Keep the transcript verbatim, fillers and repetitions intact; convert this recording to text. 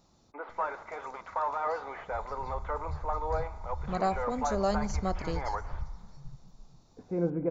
Марафон желаний смотреть.